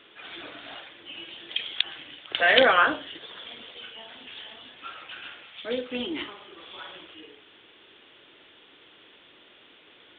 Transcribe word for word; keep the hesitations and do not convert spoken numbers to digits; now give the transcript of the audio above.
Say Ross. What are you cleaning at?